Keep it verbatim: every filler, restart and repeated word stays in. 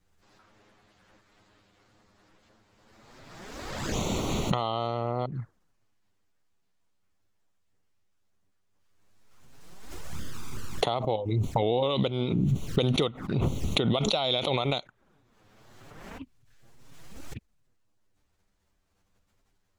อ๋อครับผมโหเป็นเป็นจุดจุดวัดใจแล้วตรงนั้นน่ะ